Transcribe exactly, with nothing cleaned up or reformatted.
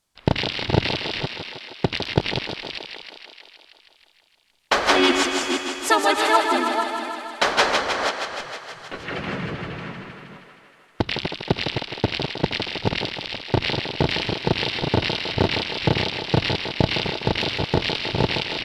Please, someone help me!